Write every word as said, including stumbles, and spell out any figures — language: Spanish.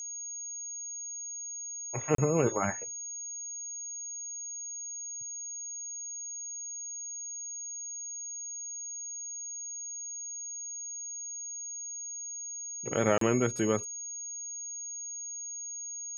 Me imagino. Realmente estoy bastante